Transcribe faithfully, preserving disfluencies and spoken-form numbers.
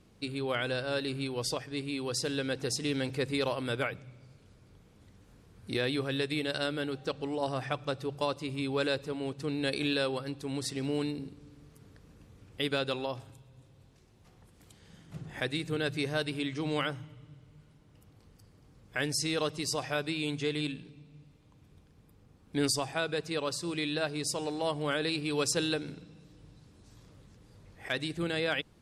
وعلى آله وصحبه وسلم تسليما كثيرا. أما بعد، يا أيها الذين آمنوا اتقوا الله حق تقاته ولا تموتن إلا وأنتم مسلمون. عباد الله، حديثنا في هذه الجمعة عن سيرة صحابي جليل من صحابة رسول الله صلى الله عليه وسلم. حديثنا يا